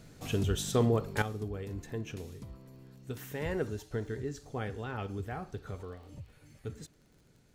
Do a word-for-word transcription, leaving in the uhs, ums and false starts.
Options are somewhat out of the way intentionally. The fan of this printer is quite loud without the cover on, but this